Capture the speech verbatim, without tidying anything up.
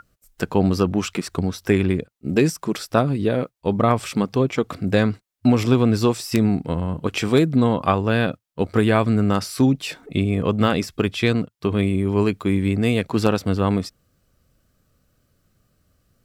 в такому забушківському стилі дискурс, та, я обрав шматочок, де, можливо, не зовсім очевидно, але оприявнена суть і одна із причин тої великої війни, яку зараз ми з вами